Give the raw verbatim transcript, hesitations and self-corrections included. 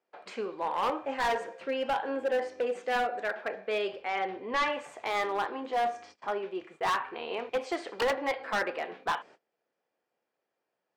too long. It has three buttons that are spaced out that are quite big and nice, and let me just tell you the exact name. It's just Rib Knit Cardigan. That's